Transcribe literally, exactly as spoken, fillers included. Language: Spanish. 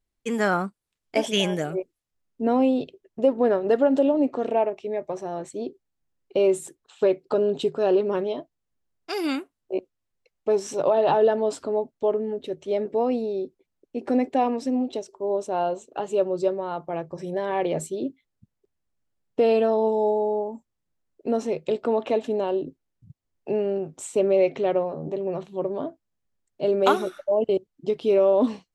Lindo, es lindo. Bastante. No, y de, bueno, de pronto lo único raro que me ha pasado así es, fue con un chico de Alemania. Ujú. eh, Pues o- hablamos como por mucho tiempo y, y conectábamos en muchas cosas, hacíamos llamada para cocinar y así, pero no sé, él como que al final mm, se me declaró de alguna forma. Él me dijo, Ah, oye, yo quiero